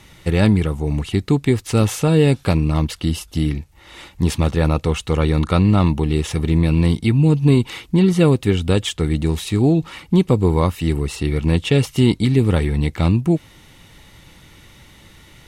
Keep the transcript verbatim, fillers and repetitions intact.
Рямировому хиту певца Сая «Каннамский стиль». Несмотря на то, что район Каннам более современный и модный, нельзя утверждать, что видел Сеул, не побывав в его северной части или в районе Канбу.